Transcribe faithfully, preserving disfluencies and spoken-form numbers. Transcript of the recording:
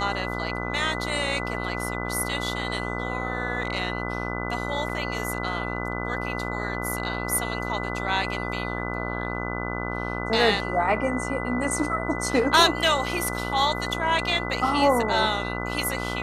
lot of like magic and like superstition and lore, and the whole thing is um, working towards um, someone called the dragon being reborn. So and, there are dragons in this world too? Um, no, he's called the dragon, but oh. he's um, he's a